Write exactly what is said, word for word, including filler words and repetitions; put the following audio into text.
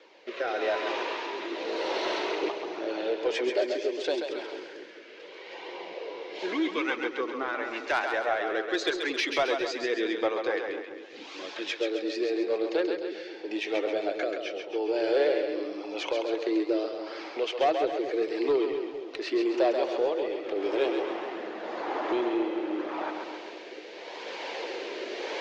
Italia. Eh, possibilità ci sono sempre. Lui vorrebbe tornare in Italia, Raiola, e questo è il principale desiderio di Balotelli. Ma il principale desiderio di Balotelli è di giocare bene a calcio, dove è una squadra che gli dà lo spazio e che crede in lui, che sia in Italia o fuori, poi vedremo. Quindi